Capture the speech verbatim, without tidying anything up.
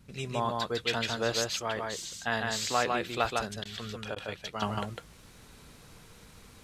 marked with transverse stripes and slightly flattened from the perfect round.